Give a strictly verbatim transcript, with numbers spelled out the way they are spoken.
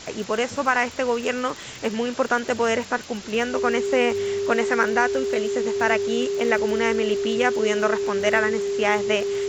Y por eso para este gobierno es muy importante poder estar cumpliendo con ese, con ese mandato y felices de estar aquí en la comuna de Melipilla pudiendo responder a las necesidades de,